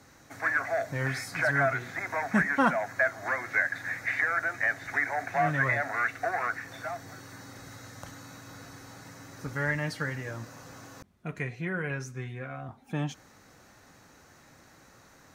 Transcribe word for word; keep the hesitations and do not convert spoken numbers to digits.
For your home. There's Check Zerby. out a SeaBoat for yourself at Rosex, Sheridan, and Sweet Home Plaza, anyway. Amherst, or South. It's a very nice radio. Okay, here is the uh, finished